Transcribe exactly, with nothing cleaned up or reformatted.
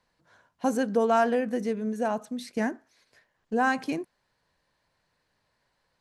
Hazır dolarları da cebimize atmışken. Lakin